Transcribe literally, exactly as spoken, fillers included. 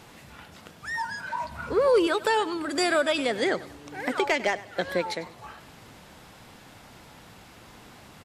Ooh, ele está a morder a orelha dele. I think I got a picture.